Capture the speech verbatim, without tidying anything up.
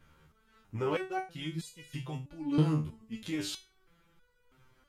Não é daqueles que ficam pulando e que